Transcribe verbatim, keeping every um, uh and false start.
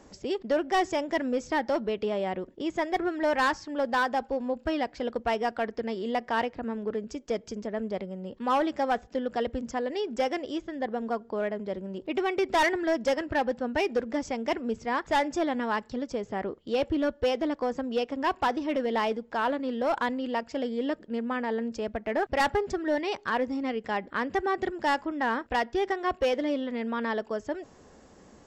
దుర్గా శంకర్ మిశ్రాతో భేటీ అయ్యారు. ఈ సందర్భంలో రాష్ట్రంలో దాదాపు ముప్పై లక్షలకు పైగా కడుతున్న ఇళ్ల కార్యక్రమం గురించి చర్చించడం జరిగింది. మౌలిక వసతులు కల్పించాలని జగన్ ఈ సందర్భంగా కోరడం జరిగింది. ఇటువంటి తరుణంలో జగన్ ప్రభుత్వంపై దుర్గా శంకర్ మిశ్రా సంచలన వ్యాఖ్యలు చేశారు. ఏపీలో పేదల కోసం ఏకంగా పదిహేడు వేల ఐదు కాలనీల్లో అన్ని లక్షల ఇళ్ల నిర్మాణాలను చేపట్టడం ప్రపంచంలోనే అరుదైన రికార్డు. అంత మాత్రం కాకుండా ప్రత్యేకంగా పేదల ఇళ్ల నిర్మాణాల కోసం